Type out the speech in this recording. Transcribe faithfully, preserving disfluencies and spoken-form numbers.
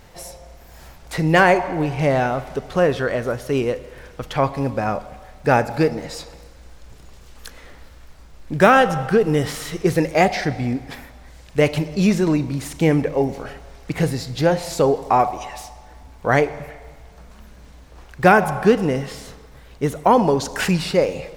Tonight we have the pleasure, as I said, of talking about God's goodness. God's goodness is an attribute that can easily be skimmed over because it's just so obvious, right? God's goodness is almost cliche.